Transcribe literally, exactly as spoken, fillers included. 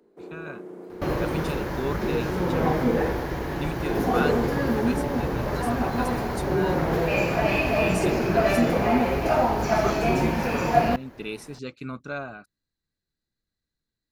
La fecha de corte, la fecha de límite de pago, a veces te das una tasa adicional y siempre te intereses, ya que en otras